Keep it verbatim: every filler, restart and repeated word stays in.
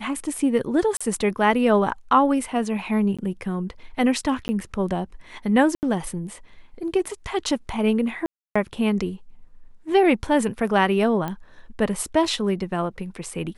has to see that little sister Gladiola always has her hair neatly combed and her stockings pulled up, and knows her lessons, and gets a touch of petting and her share of candy. Very pleasant for Gladiola, but especially developing for Sadie